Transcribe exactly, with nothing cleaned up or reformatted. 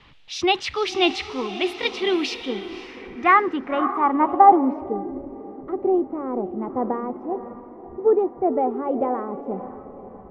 Šnečku, šnečku, vystrč růžky, dám ti krejcár na tvarůžky. A krejcárek na tabáček, bude z tebe hajdaláček.